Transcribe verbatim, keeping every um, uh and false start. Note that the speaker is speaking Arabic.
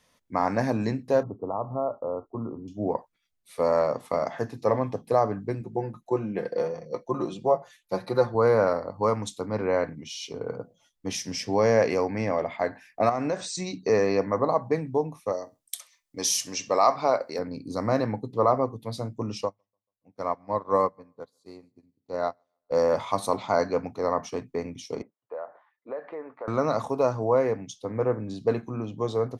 معناها اللي انت بتلعبها آه، كل اسبوع. ف- فحته طالما انت بتلعب البينج بونج كل آه، كل اسبوع، فكده هوايه هوايه مستمره يعني، مش آه، مش مش هوايه يوميه ولا حاجه. انا عن نفسي آه، لما بلعب بينج بونج فمش مش بلعبها يعني. زمان لما كنت بلعبها كنت مثلا كل شهر ممكن العب مره بين درسين بين بتاع، آه، حصل حاجه ممكن العب شويه بينج شويه بتاع. لكن كان اللي انا اخدها هوايه مستمره بالنسبه لي كل اسبوع زي ما انت